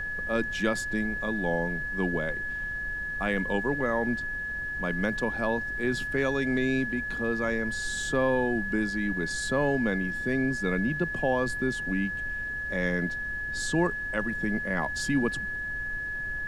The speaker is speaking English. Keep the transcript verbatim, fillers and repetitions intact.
adjusting along the way. I am overwhelmed. My mental health is failing me because I am so busy with so many things that I need to pause this week and sort everything out. See what's